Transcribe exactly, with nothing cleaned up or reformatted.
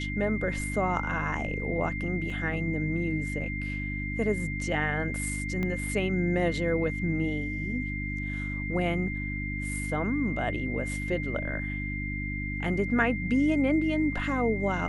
Remember saw I walking behind the music that has danced in the same measure with me, when somebody was fiddler, and it might be an Indian powwow